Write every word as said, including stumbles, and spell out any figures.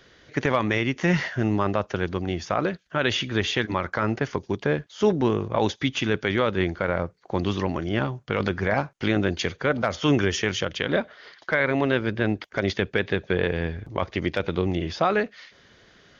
câteva merite în mandatele domniei sale, are și greșeli marcante făcute sub auspiciile perioadei în care a condus România, o perioadă grea, plină de încercări, dar sunt greșeli și acelea, care rămân evident ca niște pete pe activitatea domniei sale.